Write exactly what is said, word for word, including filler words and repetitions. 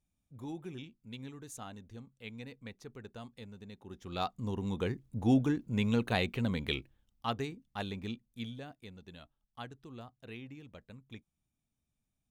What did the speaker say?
ഗൂഗിളിൽ നിങ്ങളുടെ സാന്നിധ്യം എങ്ങനെ മെച്ചപ്പെടുത്താം എന്നതിനെക്കുറിച്ചുള്ള നുറുങ്ങുകൾ ഗൂഗിൾ നിങ്ങൾക്ക് അയയ്ക്കണമെങ്കിൽ, അതെ അല്ലെങ്കിൽ ഇല്ല എന്നതിന് അടുത്തുള്ള റേഡിയൽ ബട്ടൺ ക്ലിക്ക്